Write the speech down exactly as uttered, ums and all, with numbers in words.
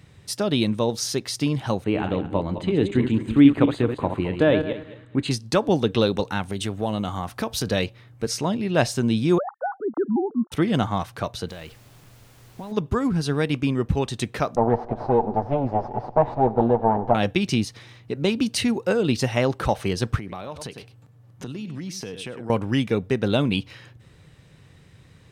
study involves sixteen healthy adult volunteers drinking three cups of coffee a day, which is double the global average of one and a half cups a day, but slightly less than the U S three and a half cups a day. While the brew has already been reported to cut the risk of certain diseases, especially of the liver and diabetes, it may be too early to hail coffee as a prebiotic. The lead researcher, Rodrigo Bibiloni,